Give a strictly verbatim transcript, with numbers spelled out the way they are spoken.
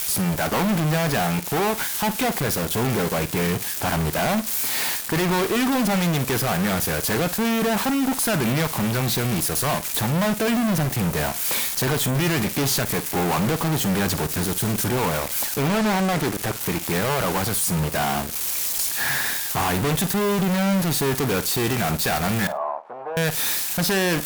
좋습니다. 너무 긴장하지 않고 합격해서 좋은 결과 있길 바랍니다. 그리고 일공삼이 님께서 안녕하세요. 제가 토요일에 한국사 능력 검정 시험이 있어서 정말 떨리는 상태인데요. 제가 준비를 늦게 시작했고 완벽하게 준비하지 못해서 좀 두려워요. 응원을 한마디 부탁드릴게요. 라고 하셨습니다. 아, 이번 주 토요일이면 사실 또 며칠이 남지 않았네요. 근데 사실